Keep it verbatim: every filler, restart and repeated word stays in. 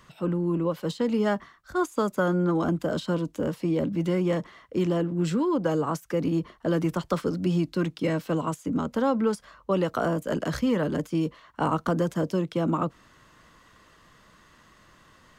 الحلول وفشلها، خاصة وأنت أشرت في البداية إلى الوجود العسكري الذي تحتفظ به تركيا في العاصمة طرابلس واللقاءات الأخيرة التي عقدتها تركيا مع